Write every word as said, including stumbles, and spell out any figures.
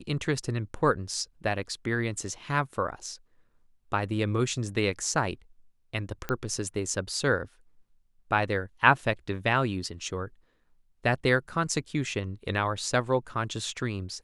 interest and importance that experiences have for us, by the emotions they excite and the purposes they subserve, by their affective values, in short, that their consecution in our several conscious streams